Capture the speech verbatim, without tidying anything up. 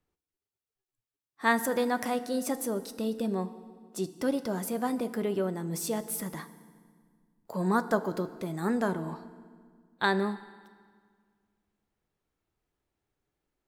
半袖の解禁シャツを着ていてもじっとりと汗ばんでくるような蒸し暑さだ。困ったことってなんだろう。あの